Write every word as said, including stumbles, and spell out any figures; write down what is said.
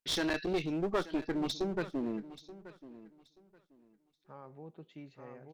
Question है तो ये हिंदू का क्यों, फिर मुस्लिम का क्यों नहीं? हाँ वो तो चीज है यार।